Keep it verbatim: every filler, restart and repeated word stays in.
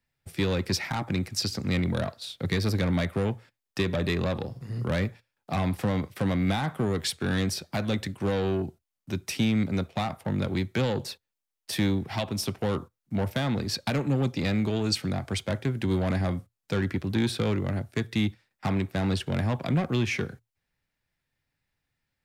feel like is happening consistently anywhere else. Okay, so it's like on a micro, day by day level, mm-hmm. right? Um, from from a macro experience, I'd like to grow the team and the platform that we built to help and support more families. I don't know what the end goal is from that perspective. Do we want to have thirty people do so? Do we want to have fifty? How many families do we want to help? I'm not really sure.